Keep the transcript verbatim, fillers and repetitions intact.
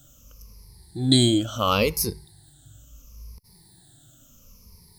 女孩子